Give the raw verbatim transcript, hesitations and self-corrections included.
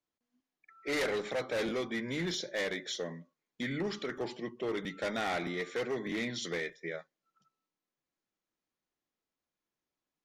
Era il fratello di Nils Ericsson, illustre costruttore di canali e ferrovie in Svezia.